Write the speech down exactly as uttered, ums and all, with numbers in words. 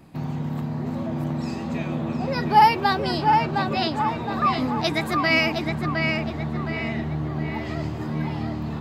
It's a bird, mommy. It's a bird, mommy. Is that a bird? Is that a bird? Is that a bird?